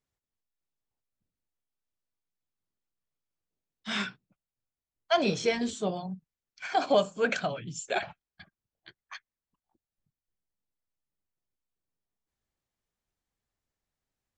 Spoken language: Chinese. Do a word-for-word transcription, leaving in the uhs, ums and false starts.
那你先说，我思考一下。